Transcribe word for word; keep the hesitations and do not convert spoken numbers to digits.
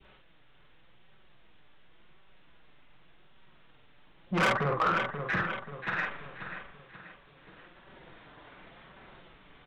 Yok yok yok yok.